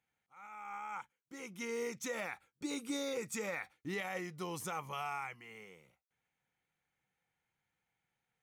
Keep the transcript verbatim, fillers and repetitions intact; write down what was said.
А, бегите, бегите, я иду за вами.